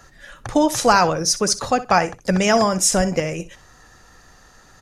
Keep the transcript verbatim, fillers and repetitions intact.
Paul Flowers was caught by the Mail on Sunday